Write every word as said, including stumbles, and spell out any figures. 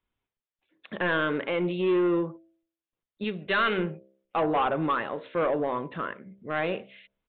um, and you, you've done a lot of miles for a long time, right?